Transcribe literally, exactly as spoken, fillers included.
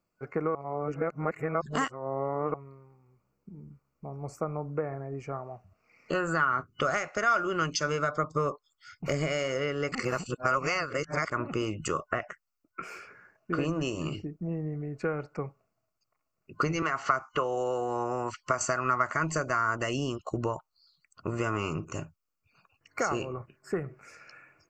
perché loro le macchine Eh, non, non stanno bene, diciamo. esatto, eh, però lui non c'aveva proprio eh, le, la, la Roguer era a campeggio, eh. I Quindi, requisiti minimi, certo. quindi mi ha fatto passare una vacanza da, da incubo, ovviamente. Sì. Cavolo, sì.